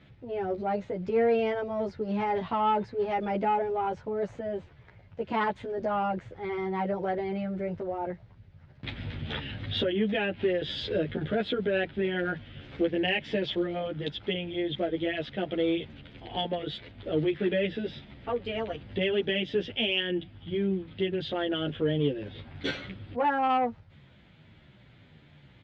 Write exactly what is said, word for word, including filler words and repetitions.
you know, like I said, dairy animals. We had hogs. We had my daughter-in-law's horses, the cats and the dogs, and I don't let any of them drink the water. So you've got this uh, compressor back there with an access road that's being used by the gas company almost a weekly basis? Oh, daily. Daily basis, and you didn't sign on for any of this? Well,